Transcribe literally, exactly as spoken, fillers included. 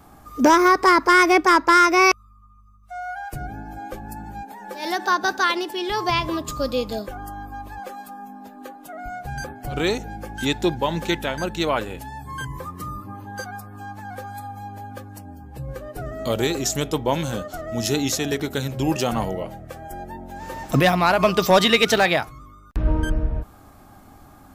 वाह पापा आ गए, पापा आ गए। चलो पापा पानी पी लो, बैग मुझको दे दो। अरे ये तो बम के टाइमर की आवाज है। अरे इसमें तो बम है, मुझे इसे लेके कहीं दूर जाना होगा। अबे हमारा बम तो फौजी लेके चला गया।